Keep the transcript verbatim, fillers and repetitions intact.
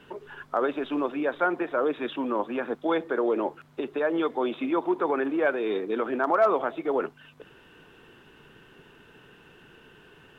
a veces unos días antes, a veces unos días después, pero bueno, este año coincidió justo con el Día de, de los Enamorados, así que bueno,